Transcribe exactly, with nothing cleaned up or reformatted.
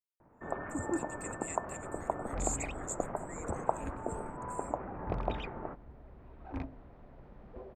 Republican and Democratic registrars agreed on that.